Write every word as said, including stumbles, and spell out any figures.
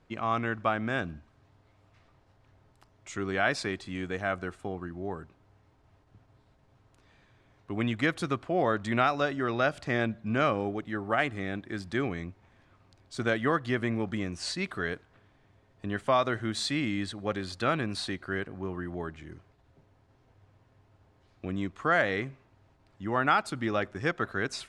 be honored by men. Truly I say to you, they have their full reward. But when you give to the poor, do not let your left hand know what your right hand is doing, so that your giving will be in secret, and your Father who sees what is done in secret will reward you. When you pray, you are not to be like the hypocrites,